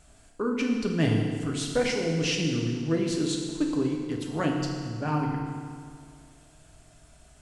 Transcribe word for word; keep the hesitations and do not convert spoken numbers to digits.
Urgent demand for special machinery raises quickly its rent and value.